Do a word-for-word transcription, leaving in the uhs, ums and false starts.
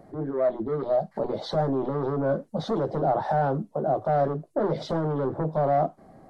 للوالديها والإحسان إليهما وصلة الأرحام والأقارب والإحسان إلى الفقراء